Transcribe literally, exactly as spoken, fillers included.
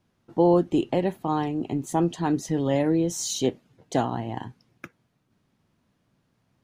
aboard the edifying and sometimes hilarious ship Daya.